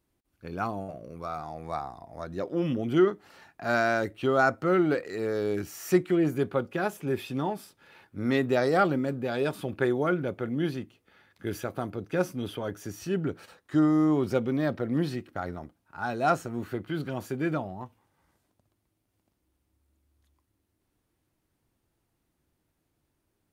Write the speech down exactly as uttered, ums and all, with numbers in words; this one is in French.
Et là, on va on va on va dire: «Oh mon Dieu!» heu, que Apple, heu, sécurise des podcasts, les finance, mais derrière, les mettre derrière son paywall d'Apple Music. Que certains podcasts ne sont accessibles qu'aux abonnés Apple Music, par exemple. Ah là, ça vous fait plus grincer des dents, hein.